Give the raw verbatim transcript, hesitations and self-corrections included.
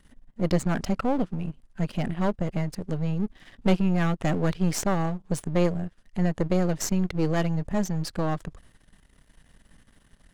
It does not take hold of me. I can't help it, answered Levin, making out that what he saw was the bailiff, and that the bailiff seemed to be letting the peasants go off the